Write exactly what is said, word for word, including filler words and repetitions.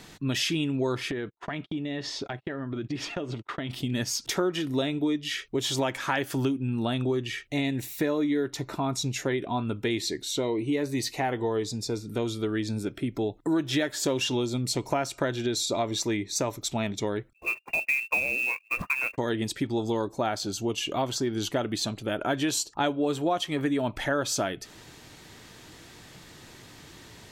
machine worship, crankiness. I can't remember the details of crankiness. Turgid language, which is like highfalutin language, and failure to concentrate on the basics. So he has these categories and says that those are the reasons that people reject socialism. So class prejudice, obviously self-explanatory. Or against people of lower classes, which obviously there's got to be some to that. I just, I was watching a video on Parasite.